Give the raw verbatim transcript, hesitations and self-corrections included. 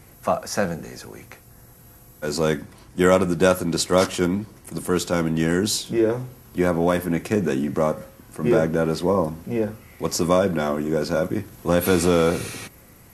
five, seven days a week. It's like, you're out of the death and destruction for the first time in years. Yeah. You have a wife and a kid that you brought from yeah. Baghdad as well. Yeah. What's the vibe now? Are you guys happy? Life as a